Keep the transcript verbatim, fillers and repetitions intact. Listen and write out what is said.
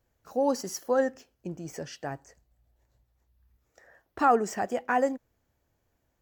großes Volk in dieser Stadt. Paulus hatte allen